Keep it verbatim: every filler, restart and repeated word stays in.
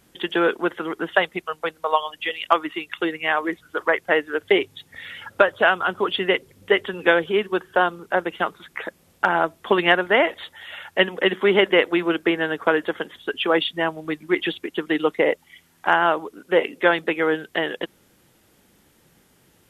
to do it with the, the same people and bring them along on the journey, obviously including our residents that ratepayers would affect. But um, unfortunately, that, that didn't go ahead with um, other councils uh, pulling out of that. And, and if we had that, we would have been in a quite a different situation now when we retrospectively look at uh, that going bigger and, and